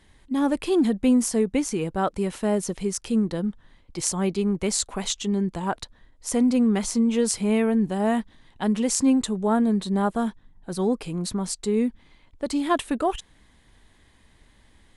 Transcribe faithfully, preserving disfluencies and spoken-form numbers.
Now the king had been so busy about the affairs of his kingdom, deciding this question and that, sending messengers here and there, and listening to one and another, as all kings must do, that he had forgotten